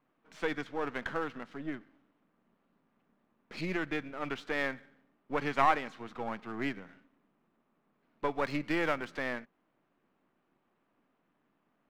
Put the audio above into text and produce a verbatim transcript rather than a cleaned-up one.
say this word of encouragement for you. Peter didn't understand what his audience was going through either. But what he did understand